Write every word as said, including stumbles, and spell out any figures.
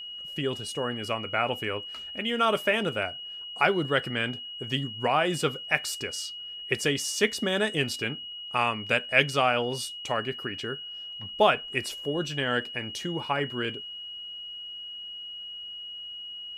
field historian is on the battlefield, and you're not a fan of that, I would recommend the Rise of Extus. It's a six mana instant um, that exiles target creature, but it's four generic and two hybrid